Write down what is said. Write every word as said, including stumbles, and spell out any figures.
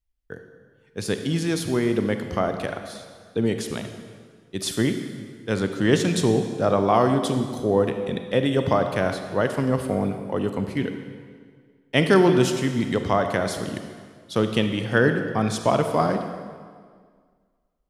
It's the easiest way to make a podcast. Let me explain. It's free. There's a creation tool that allows you to record and edit your podcast right from your phone or your computer. Anchor will distribute your podcast for you, so it can be heard on Spotify,